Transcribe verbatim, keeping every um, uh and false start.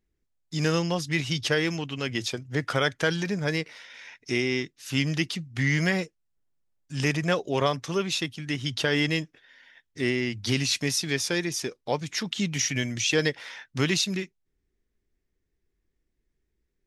inanılmaz bir hikaye moduna geçen ve karakterlerin hani e, filmdeki büyümelerine orantılı bir şekilde hikayenin e, gelişmesi vesairesi abi çok iyi düşünülmüş. Yani böyle şimdi